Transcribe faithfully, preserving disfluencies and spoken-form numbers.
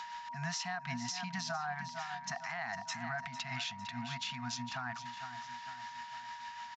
In this happiness he desired to add to the reputation to which he was entitled.